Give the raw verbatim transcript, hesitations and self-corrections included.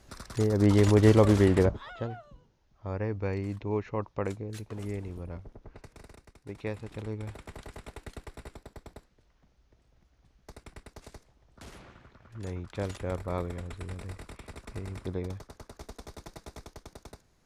ये अभी ये मुझे लॉबी भेज देगा, चल। अरे भाई दो शॉट पड़ गए लेकिन ये नहीं मरा भाई, कैसा चलेगा? नहीं चल यार, भाग यहाँ से, यहीं चलेगा।